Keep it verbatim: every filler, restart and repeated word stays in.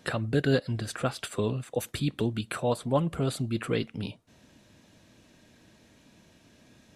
become bitter and distrustful of people because one person betrayed me.